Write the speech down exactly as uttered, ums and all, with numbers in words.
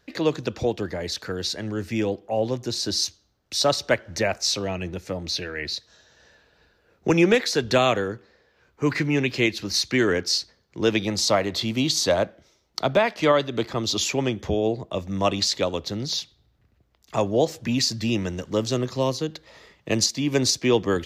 Take a look at the Poltergeist curse and reveal all of the sus- suspect deaths surrounding the film series. When you mix a daughter who communicates with spirits living inside a T V set, a backyard that becomes a swimming pool of muddy skeletons, a wolf beast demon that lives in a closet, and Steven Spielberg's